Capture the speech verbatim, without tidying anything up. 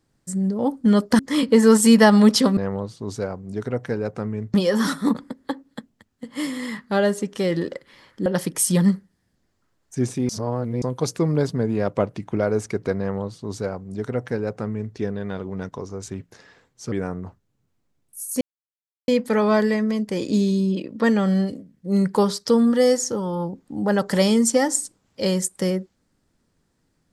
No, no tan, eso sí da mucho Tenemos, o sea, yo creo que allá también. miedo. Ahora sí que el- la, la ficción. Sí, sí, son, son costumbres media particulares que tenemos, o sea, yo creo que allá también tienen alguna cosa así, estoy olvidando. Sí, sí, probablemente. Y bueno, n- n- costumbres o, bueno, creencias, este,